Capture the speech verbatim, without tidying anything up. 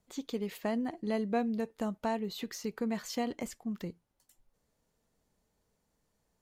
et les fans, l'album n'obtint pas le succès commercial escompté.